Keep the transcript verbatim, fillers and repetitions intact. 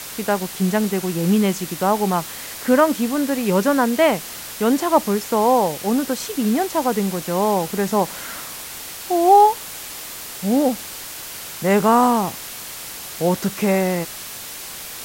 기도 하고 긴장되고 예민해지기도 하고 막 그런 기분들이 여전한데 연차가 벌써 어느덧 십이 년 차가 된 거죠. 그래서 어? 어? 내가 어떻게